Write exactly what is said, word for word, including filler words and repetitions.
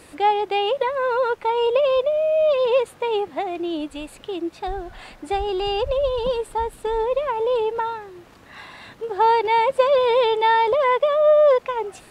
गर्दैनौ कहिले नि यस्तै भनी जिस्किन्छौ जहिले नि ससुरालीमा भो नजर नलगाऊ कान्छी